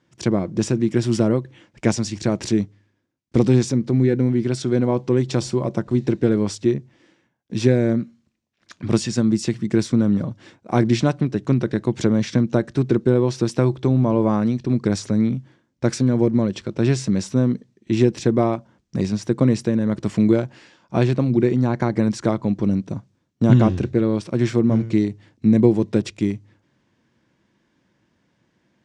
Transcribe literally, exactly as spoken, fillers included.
třeba deset výkresů za rok, tak já jsem si jich třeba tři. Protože jsem tomu jednomu výkresu věnoval tolik času a takový trpělivosti, že prostě jsem víc těch výkresů neměl. A když nad tím teďkon tak jako přemýšlím, tak tu trpělivost ve vztahu k tomu malování, k tomu kreslení, tak jsem měl od malička. Takže si myslím, že třeba, nejsem si teďkon jistý, nevím, jak to funguje, ale že tam bude i nějaká genetická komponenta. Nějaká hmm. trpělivost, ať už od mamky, nebo od tačky.